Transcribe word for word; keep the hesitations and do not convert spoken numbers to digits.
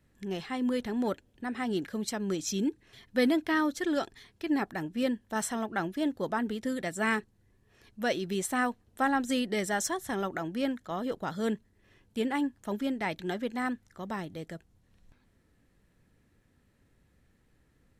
ngày hai mươi tháng một năm hai nghìn không trăm mười chín về nâng cao chất lượng kết nạp đảng viên và sàng lọc đảng viên của Ban Bí thư đặt ra. Vậy vì sao và làm gì để rà soát sàng lọc đảng viên có hiệu quả hơn? Tiến Anh, phóng viên Đài Tiếng nói Việt Nam có bài đề cập.